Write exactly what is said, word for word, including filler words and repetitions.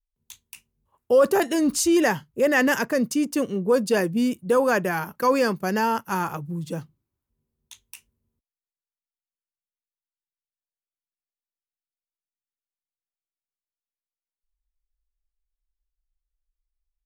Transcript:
Otal ɗin Cila yana nan akan titin unguwar Jabi daura da ƙauyen Fana a Abuja.